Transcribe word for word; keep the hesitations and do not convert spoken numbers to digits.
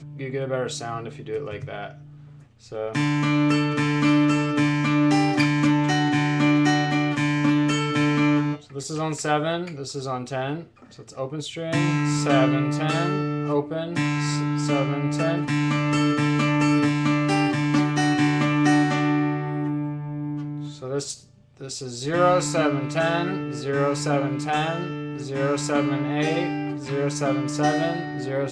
you get a better sound if you do it like that. So. So this is on seven, this is on ten. So it's open string, seven, ten, open, seven, ten. So this this is zero, seven, ten, zero, seven, ten, zero, seven, eight, zero, seven, seven, zero,